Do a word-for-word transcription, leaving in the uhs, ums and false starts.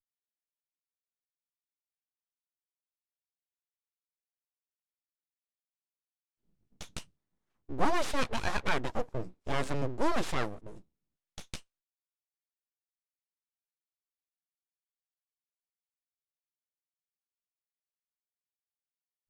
Goma sha ɗaya a haɗa da uku ya zama goma sha hudu.